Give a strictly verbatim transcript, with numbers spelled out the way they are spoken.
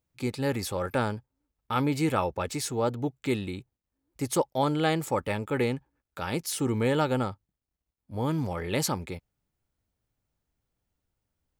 अमेरिकेंतल्या रिसॉर्टांत आमी जी रावपाची सुवात बूक केल्ली तिचो ऑनलायन फोट्यांकडेन कांयच सूरमेळ लागना. मन मोडलें सामकें.